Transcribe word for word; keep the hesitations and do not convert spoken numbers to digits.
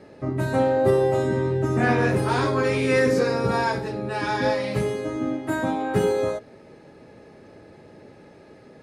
Now that highway is alive tonight.